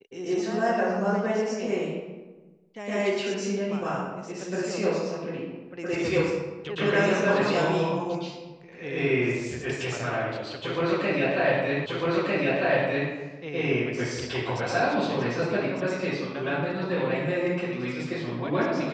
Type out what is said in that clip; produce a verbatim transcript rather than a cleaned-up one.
Es una de las más bellas que, que ha hecho el cine animado. Es preciosa esa película, preciosa. Yo Yo creo la que vi esa con mi amigo versión es, es, es que es maravilloso. Yo por eso quería traerte, yo por eso quería traerte, eh, pues que conversáramos sobre esas películas que son duran menos de hora y media y que tú dices que son muy buenas y